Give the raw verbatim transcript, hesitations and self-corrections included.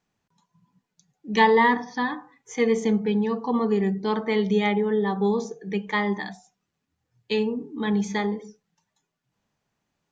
Galarza se desempeñó como director del diario La Voz de Caldas, en Manizales.